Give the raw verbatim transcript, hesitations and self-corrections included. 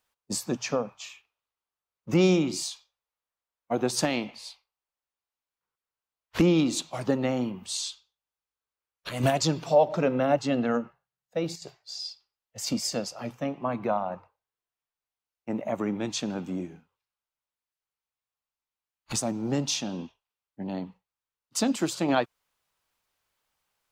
is the church. These are the saints. These are the names. I imagine Paul could imagine their faces as he says, I thank my God in every mention of you, because I mention your name. It's interesting, I